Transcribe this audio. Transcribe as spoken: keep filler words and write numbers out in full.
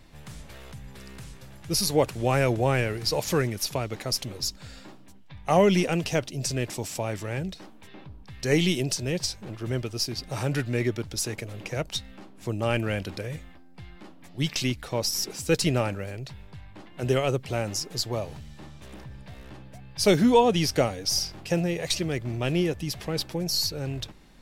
This is what WireWire is offering its fiber customers. Hourly uncapped internet for five rand, daily internet, and remember this is one hundred megabit per second uncapped, for nine rand a day. Weekly costs thirty-nine rand, and there are other plans as well. So who are these guys? Can they actually make money at these price points? And